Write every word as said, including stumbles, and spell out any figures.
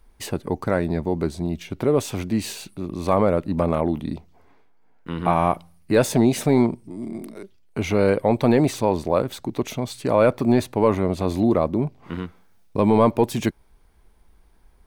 písať o krajine vôbec nič. Treba sa vždy zamerať iba na ľudí. Mm-hmm. A ja si myslím, že on to nemyslel zle v skutočnosti, ale ja to dnes považujem za zlú radu, mm-hmm. lebo mám pocit, že